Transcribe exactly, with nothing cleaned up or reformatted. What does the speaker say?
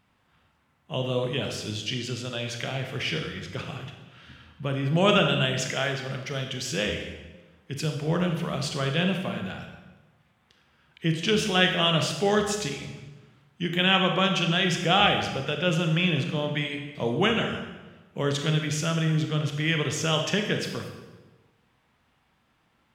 Although, yes, is Jesus a nice guy? For sure, he's God. But he's more than a nice guy is what I'm trying to say. It's important for us to identify that. It's just like on a sports team. You can have a bunch of nice guys, but that doesn't mean it's going to be a winner, or it's going to be somebody who's going to be able to sell tickets for